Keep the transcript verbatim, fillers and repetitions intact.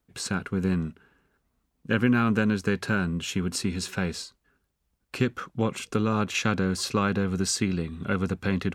sat within. Every now and then as they turned, she would see his face. Kip watched the large shadow slide over the ceiling, over the painted